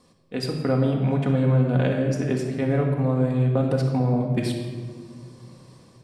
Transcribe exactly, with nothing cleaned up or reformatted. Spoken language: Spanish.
Eso, pero a mí mucho me llama la- ese, ese género como de bandas como The